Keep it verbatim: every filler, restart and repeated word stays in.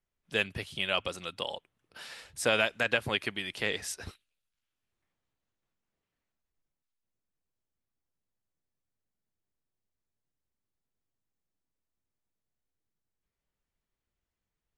than picking it up as an adult. So that that definitely could be the case.